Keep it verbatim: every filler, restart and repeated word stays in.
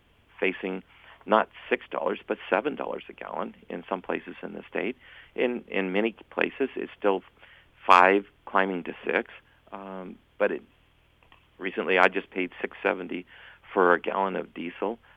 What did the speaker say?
facing not six dollars but seven dollars a gallon in some places in the state. In in many places, it's still five, climbing to six. Um, but it, recently, I just paid six seventy for a gallon of diesel.